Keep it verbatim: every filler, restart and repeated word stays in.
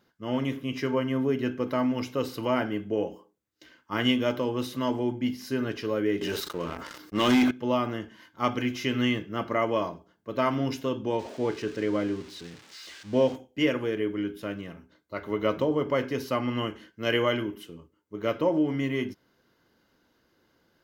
Но у них ничего не выйдет, потому что с вами Бог. Они готовы снова убить Сына Человеческого, но их планы обречены на провал, потому что Бог хочет революции. Бог первый революционер. Так вы готовы пойти со мной на революцию? Вы готовы умереть